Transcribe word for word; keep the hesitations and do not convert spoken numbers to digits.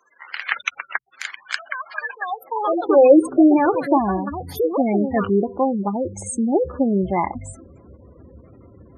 Here's Queen Elsa. She's wearing her beautiful white snow queen dress.